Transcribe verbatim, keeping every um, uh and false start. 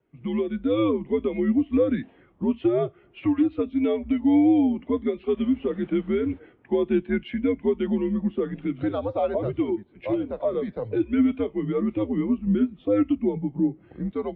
სრულად და თქვა გამოიღოს ლარი, როცა სრულად საწინააღმდეგო თქვა განცხადებებს აკეთებენ, თქვა ეთერში და თქვა ეკონომიკურ საკითხებზე. ამიტომ ჩვენ არა, მე ვეთანხმები, არ ვეთანხმები, ამას მე საერთოდ ვამბობ, რომ იმიტომ რომ